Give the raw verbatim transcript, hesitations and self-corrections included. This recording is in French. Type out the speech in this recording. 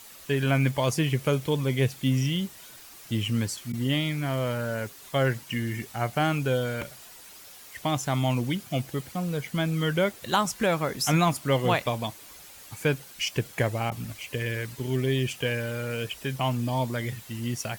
L'année passée, j'ai fait le tour de la Gaspésie. Et je me souviens, euh, proche du... Avant de... Je pense à Mont-Louis, on peut prendre le chemin de Murdoch. L'Anse-Pleureuse. Ah, l'Anse-Pleureuse, ouais. Pardon. En fait, j'étais plus capable. J'étais brûlé, j'étais j'étais dans le nord de la Gaspésie, ça